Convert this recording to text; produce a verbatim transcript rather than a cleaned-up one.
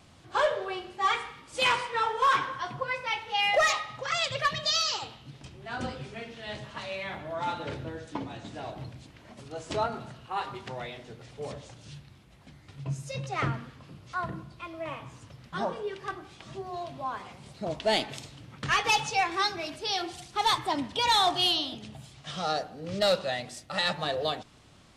Hungry, fast, just no one. Of course I care. Quiet, quiet, they're coming in. Now that you mention it, I am rather thirsty myself. The sun was hot before I entered the forest. Sit down, um, and rest. I'll oh. give you a cup of cool water. Oh, thanks. I bet you're hungry too. How about some good old beans? Uh, no thanks. I have my lunch.